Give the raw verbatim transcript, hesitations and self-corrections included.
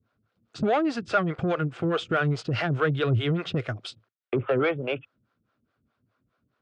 So why is it so important for Australians to have regular hearing checkups? If there is an issue